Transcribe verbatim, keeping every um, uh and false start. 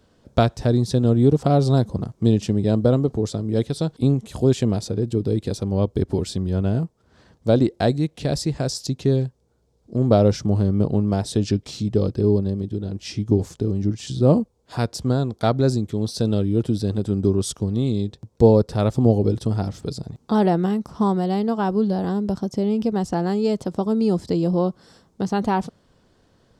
بدترین سناریو رو فرض نکنم. میدونی چی میگم؟ برام بپرسم یا کسا این خودش مسئله جدایی که اصلا ما باید بپرسیم یا نه، ولی اگه کسی هستی که اون براش مهمه، اون مسیج رو کی داده و نمیدونم چی گفته و اینجور چیزا، حتما قبل از اینکه اون سناریو رو تو ذهنتون درست کنید با طرف مقابلتون حرف بزنید. آره من کاملا اینو قبول دارم، به خاطر اینکه مثلا یه اتفاق میفته، یهو مثلا طرف